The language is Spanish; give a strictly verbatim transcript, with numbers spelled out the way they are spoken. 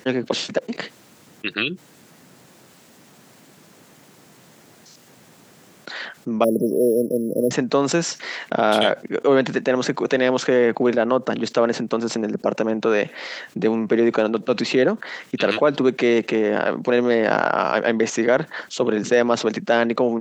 el Tank. Uh-huh. Vale, en, en, en ese entonces, uh, sí. obviamente tenemos que, teníamos que cubrir la nota. Yo estaba en ese entonces en el departamento de, de un periódico noticiero y tal uh-huh. cual tuve que, que ponerme a, a investigar sobre el tema, sobre el Titanic, cómo